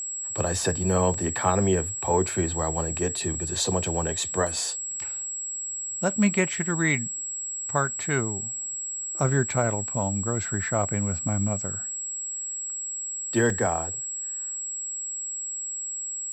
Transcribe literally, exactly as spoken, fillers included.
But I said, you know, the economy of poetry is where I want to get to because there's so much I want to express. Let me get you to read part two of your title poem, Grocery Shopping with My Mother. Dear God,